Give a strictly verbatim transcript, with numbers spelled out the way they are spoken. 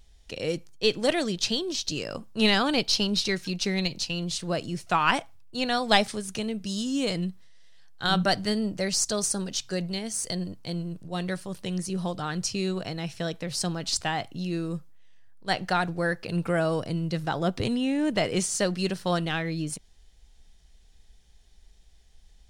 it, it literally changed you, you know, and it changed your future and it changed what you thought, you know, life was going to be. And, uh, mm-hmm. but then there's still so much goodness and, and wonderful things you hold on to. And I feel like there's so much that you let God work and grow and develop in you that is so beautiful. And now you're using